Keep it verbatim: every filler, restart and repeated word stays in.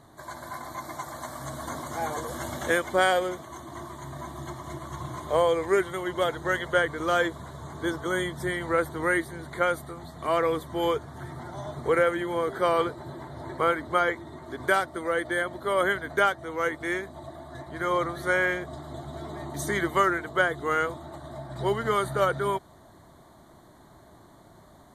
Impala. Impala. All original. We about to bring it back to life. This Gleam Team, Restorations, Customs, Auto Sport, whatever you want to call it. Money Mike, the doctor right there. I'm going to call him the doctor right there. You know what I'm saying? You see the vert in the background. What we're going to start doing.